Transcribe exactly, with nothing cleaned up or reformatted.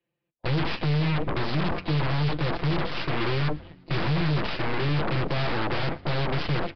Außerdem besuchte er nach der Volksschule die Handelsschule und war im Bergbau beschäftigt.